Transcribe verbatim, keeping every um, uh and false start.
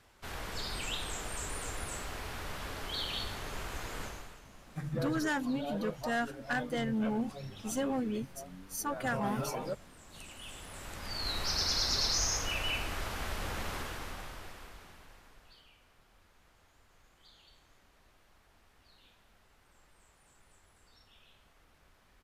douze avenue du Docteur Abdelnour, zéro huit, cent quarante,